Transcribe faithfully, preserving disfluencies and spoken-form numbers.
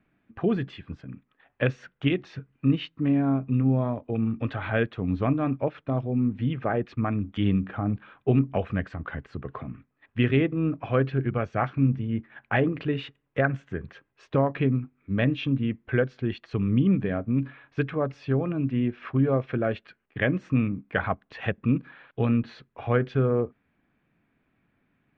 positiven Sinn. Es geht nicht mehr nur um Unterhaltung, sondern oft darum, wie weit man gehen kann, um Aufmerksamkeit zu bekommen. Wir reden heute über Sachen, die eigentlich ernst sind. Stalking, Menschen, die plötzlich zum Meme werden, Situationen, die früher vielleicht Grenzen gehabt hätten und heute